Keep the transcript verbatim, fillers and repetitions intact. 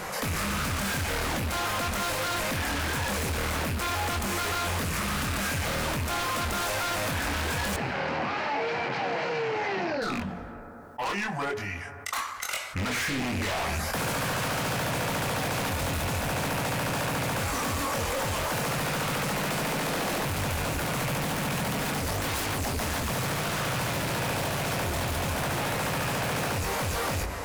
Are you ready? Machine gun.